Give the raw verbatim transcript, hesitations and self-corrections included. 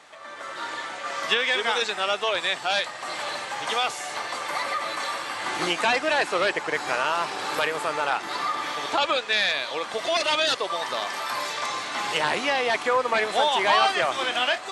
じゅうゲーム間なな揃いね。はい、いきます。にかいぐらい揃えてくれっかな、マリオさんなら。でも多分ね、俺ここはダメだと思うんだ。いやいやいや、今日のマリオさん違いますよ。